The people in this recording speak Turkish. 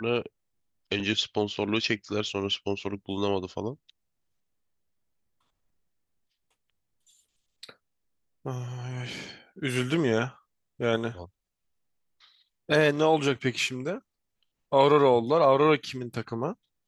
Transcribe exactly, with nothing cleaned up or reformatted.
Sonra önce sponsorluğu çektiler, sonra sponsorluk bulunamadı falan. Ay, ay. Üzüldüm ya. Yani. Falan. E ne olacak peki şimdi? Aurora oldular. Aurora kimin takımı?